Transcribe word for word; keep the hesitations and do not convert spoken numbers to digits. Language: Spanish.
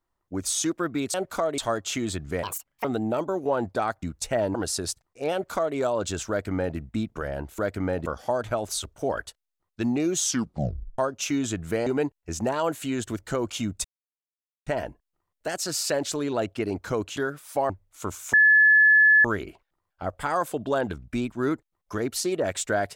With SuperBeets and Cardi Heart Chews Advanced from the number one Doctor ten pharmacist and cardiologist recommended Beet brand recommended for heart health support. The new Super Heart Chews Advanced Human is now infused with Co Q ten. That's essentially like getting CoQ Farm for free. Our powerful blend of beetroot, grapeseed extract,